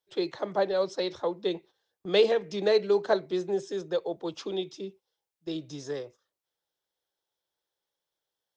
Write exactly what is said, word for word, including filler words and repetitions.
to a company outside Gauteng may have denied local businesses the opportunity they deserve.